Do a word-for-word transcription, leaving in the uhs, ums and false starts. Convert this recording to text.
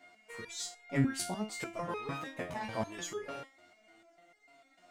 in response to the horrific attack on Israel.